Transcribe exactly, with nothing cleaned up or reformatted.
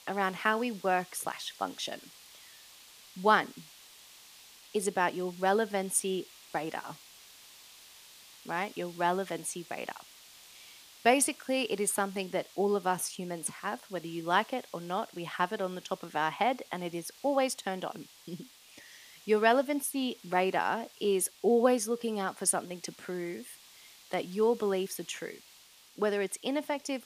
around how we work slash function. One is about your relevancy radar, right? Your relevancy radar. Basically, it is something that all of us humans have, whether you like it or not. We have it on the top of our head and it is always turned on. Your relevancy radar is always looking out for something to prove that your beliefs are true, whether it's ineffective